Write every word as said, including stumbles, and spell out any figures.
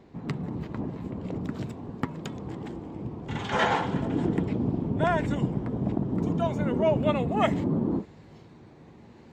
nine two. Two dogs in a row, one on one.